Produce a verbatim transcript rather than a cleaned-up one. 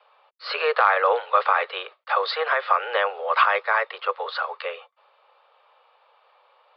司機大佬，唔該快啲，頭先喺粉嶺和泰街跌咗部手機。